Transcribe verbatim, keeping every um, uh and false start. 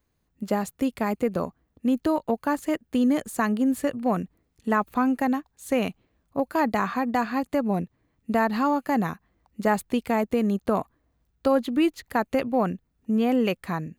ᱡᱟᱹᱥᱛᱤ ᱠᱟᱭᱛᱮᱫᱚ ᱱᱤᱛᱚᱜ ᱚᱠᱟᱥᱮᱫ ᱛᱤᱱᱟᱹᱜ ᱥᱟᱺᱜᱤᱧ ᱥᱮᱫ ᱵᱚᱱ ᱞᱟᱯᱷᱟᱝ ᱠᱟᱱᱟ ᱥᱮ ᱚᱠᱟ ᱰᱟᱦᱟᱨ ᱰᱟᱦᱟᱨ ᱛᱮᱵᱚᱱ ᱰᱟᱨᱦᱟᱣ ᱟᱠᱟᱱᱟ, ᱡᱟᱹᱥᱛᱤ ᱠᱟᱭᱛᱮ ᱱᱤᱛᱚᱜ ᱛᱚᱡᱵᱤᱡ ᱠᱟᱛᱮᱜ ᱵᱚᱱ ᱧᱮᱞ ᱞᱮᱠᱷᱟᱱ